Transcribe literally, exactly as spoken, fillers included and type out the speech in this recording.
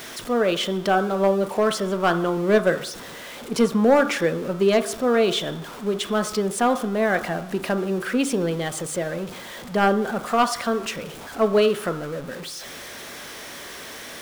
exploration done along the courses of unknown rivers. It is more true of the exploration, which must in South America become increasingly necessary, done across country, away from the rivers.